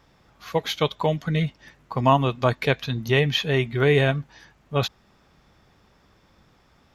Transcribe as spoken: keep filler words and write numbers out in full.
Foxtrot Company, commanded by Captain James A. Graham, was